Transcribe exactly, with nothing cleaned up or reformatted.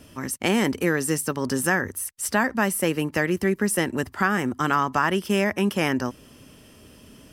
and irresistible desserts. Start by saving thirty-three percent with Prime on all body care and candle.